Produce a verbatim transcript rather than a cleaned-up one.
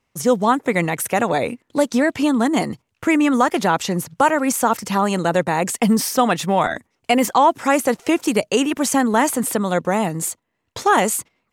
you'll want for your next getaway, like European linen, premium luggage options, buttery soft Italian leather bags, and so much more. And is all priced at fifty to eighty percent less than similar brands. Plus,